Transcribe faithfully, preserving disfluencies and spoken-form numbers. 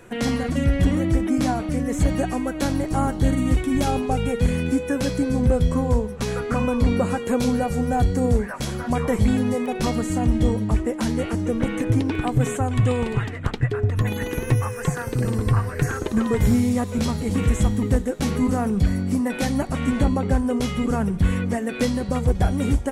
ලෙසද අමතන්නේ ආදරිය කියා මගේ හිතවතින් උඹ කෝ මම නුඹ හට මුලා වුණාතෝ මට හීනෙන්න පවසන්දෝ අපේ අලේ අත මෙතකින් අවසන්දෝ නුඹ ගියේ යති මගේ හිත සතුටද උදුරන් හින ගැන අතින් ගම ගන්න මුදුරන් වැළපෙන්න බව දන්නේ හිත